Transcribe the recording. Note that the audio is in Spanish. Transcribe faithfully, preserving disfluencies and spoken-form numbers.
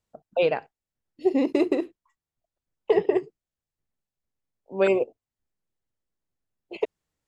Mira, bueno,